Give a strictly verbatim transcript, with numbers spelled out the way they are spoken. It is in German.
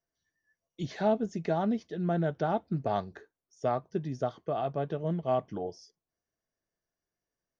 Ich habe sie gar nicht in meiner Datenbank, sagte die Sachbearbeiterin ratlos.